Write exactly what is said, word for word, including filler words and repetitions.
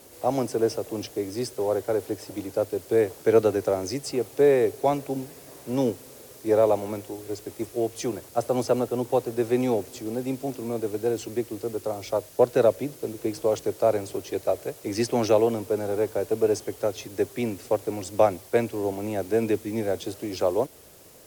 Am înțeles atunci că există oarecare flexibilitate pe perioada de tranziție, pe quantum nu era la momentul respectiv o opțiune. Asta nu înseamnă că nu poate deveni o opțiune. Din punctul meu de vedere, subiectul trebuie tranșat foarte rapid, pentru că există o așteptare în societate. Există un jalon în P N R R care trebuie respectat și depind foarte mulți bani pentru România de îndeplinirea acestui jalon.